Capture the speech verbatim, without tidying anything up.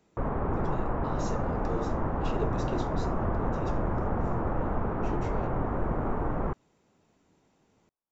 啊 Saint Marcos actually the biscuits from Saint Marcos taste very good, should try it.